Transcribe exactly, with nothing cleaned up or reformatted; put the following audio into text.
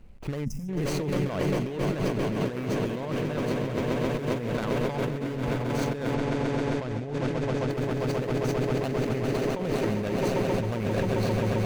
To maintain his silver life, Lord Letterman raised a large amount of money, about half a million pounds sterling, by more than promising those money lenders.